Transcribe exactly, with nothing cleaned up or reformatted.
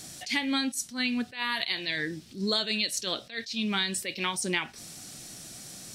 ten months playing with that, and they're loving it still at thirteen months. They can also now